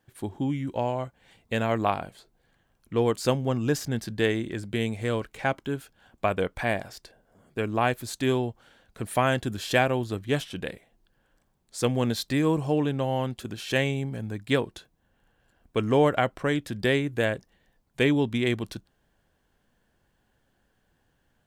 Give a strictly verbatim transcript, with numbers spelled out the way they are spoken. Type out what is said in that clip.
for who you are in our lives. Lord, someone listening today is being held captive by their past. Their life is still confined to the shadows of yesterday. Someone is still holding on to the shame and the guilt. But Lord, I pray today that they will be able to